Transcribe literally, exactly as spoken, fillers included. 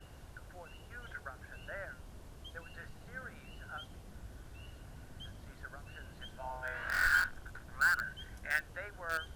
before the huge eruption there, there was a series of these eruptions involving lava, and they were